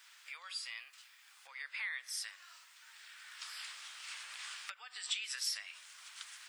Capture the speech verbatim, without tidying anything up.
your sin or your parents' sin. But what does Jesus say?